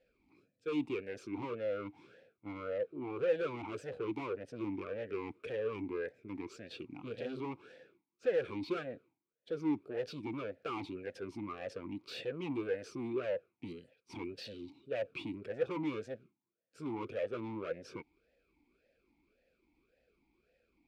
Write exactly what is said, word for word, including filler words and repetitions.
这一点的时候呢，呃，我会认为还是回到我们之前聊那个 Karen 的那个事情啊，就是说这个很像就是国际的那种大型的城市马拉松，你前面的人是要比成绩要拼，可是后面也是自我挑战跟完成。